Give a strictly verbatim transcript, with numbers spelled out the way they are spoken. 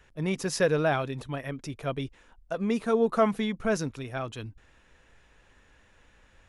Anita said aloud into my empty cubby. Miko will come for you presently, Haljan.